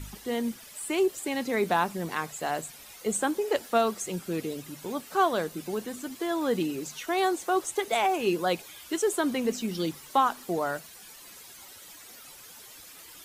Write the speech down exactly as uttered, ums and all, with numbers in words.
Often, safe sanitary bathroom access is something that folks, including people of color, people with disabilities, trans folks today, like, this is something that's usually fought for